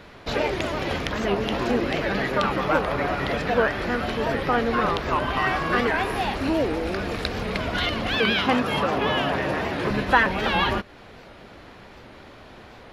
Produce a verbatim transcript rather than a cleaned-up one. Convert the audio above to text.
And they redo it and it's something that works out to the final mark. And it's drawn in pencil on the back.